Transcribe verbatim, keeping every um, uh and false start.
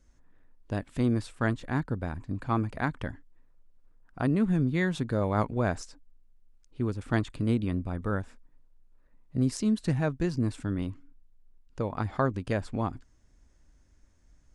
that famous French acrobat and comic actor. I knew him years ago out west. He was a French-Canadian by birth, and he seems to have business for me, though I hardly guess what.